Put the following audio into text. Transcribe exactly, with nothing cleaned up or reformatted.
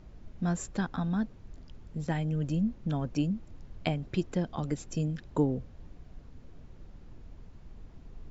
Mustaq Ahmad, Zainuddin Nordin, and Peter Augustine Goh.